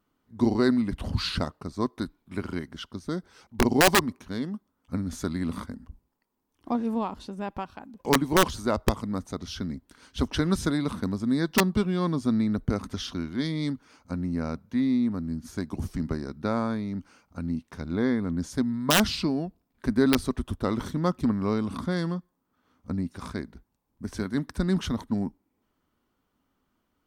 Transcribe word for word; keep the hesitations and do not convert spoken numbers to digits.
גורם לתחושה כזאת, לרגש כזה. ברוב המקרים אני מנסה להילחם. או לברוח, שזה הפחד. או לברוח, שזה הפחד מהצד השני. עכשיו, כשאני מנסה להילחם, אז אני אהיה ג'ון בריון, אז אני אנפח את השרירים, אני יעדים, אני אנסה גרופים בידיים, אני אקלל, אני אעשה משהו כדי לעשות את אותה לחימה, כי אם אני לא אלחם, אני אכחד. בצעדים קטנים, כשאנחנו